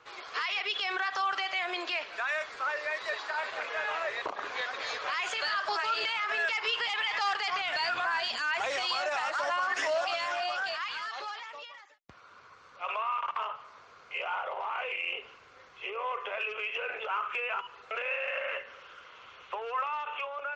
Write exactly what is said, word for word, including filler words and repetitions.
भाई अभी कैमरा तोड़ देते हम इनके। ऐसे बापू तुम दे, हम इनके भी कैमरे तोड़ देते हैं। भाई आज से ये फैसला हो गया है कि यार भाई जियो टेलीविजन जाके आपने तोड़ा क्यों ना?